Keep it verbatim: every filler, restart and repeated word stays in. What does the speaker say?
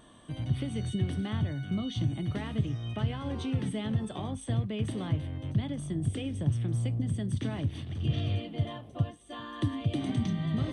Physics knows matter, motion, and gravity. Biology examines all cell-based life. Medicine saves us from sickness and strife. Give it up for